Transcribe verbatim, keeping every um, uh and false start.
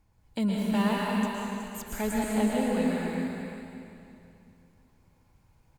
In fact, it's present everywhere.